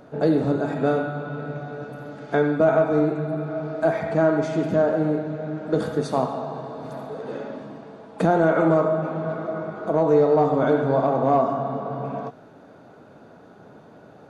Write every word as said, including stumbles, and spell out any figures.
أيها الأحباب، عن بعض أحكام الشتاء باختصار. كان عمر رضي الله عنه وأرضاه